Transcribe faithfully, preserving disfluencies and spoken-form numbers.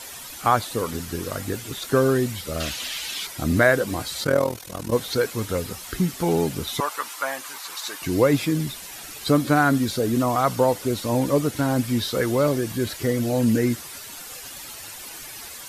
I certainly do. I get discouraged. I, I'm mad at myself. I'm upset with other people, the circumstances, the situations. Sometimes you say, you know, I brought this on. Other times you say, well, it just came on me.